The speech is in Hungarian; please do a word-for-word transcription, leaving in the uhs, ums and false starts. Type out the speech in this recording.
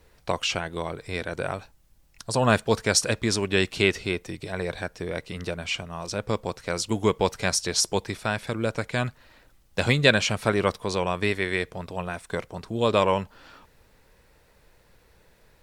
tagsággal éred el. Az OnLive Podcast epizódjai két hétig elérhetőek ingyenesen az Apple Podcast, Google Podcast és Spotify felületeken, de ha ingyenesen feliratkozol a double-u double-u double-u pont onlivekör pont hu oldalon,